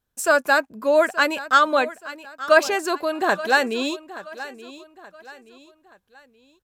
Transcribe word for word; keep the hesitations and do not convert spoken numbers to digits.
सोचांत गोड आनी आंबट कशें जोखून घातलां न्ही.